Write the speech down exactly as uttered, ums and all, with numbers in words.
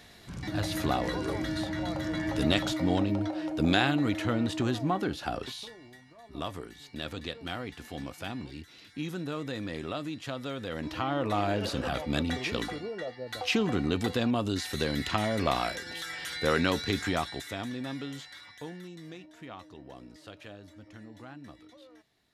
as flower rooms. The next morning, the man returns to his mother's house. Lovers never get married to form a family, even though they may love each other their entire lives and have many children. Children live with their mothers for their entire lives. There are no patriarchal family members, only matriarchal ones, such as maternal grandmothers.